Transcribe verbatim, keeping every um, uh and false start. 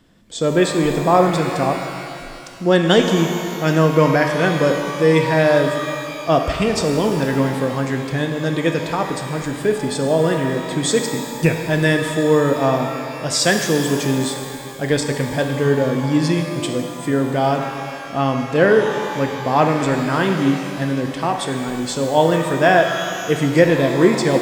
So basically, you get the bottoms and the top. When Nike, I know going back to them, but they have uh, pants alone that are going for one hundred ten, and then to get the top, it's one hundred fifty. So all in, you're at two hundred sixty. Yeah. And then for uh, Essentials, which is, I guess, the competitor to Yeezy, which is like Fear of God, um, their like bottoms are ninety, and then their tops are ninety. So all in for that, if you get it at retail